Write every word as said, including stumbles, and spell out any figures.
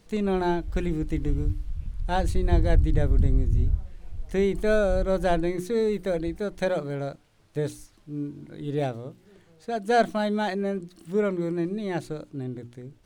Tinona Kolivuti Asinaga Didabudengi. Tito Rosading Suito Dito Terra this Iriavo. So that's my mind and Buran Niaso Nendu.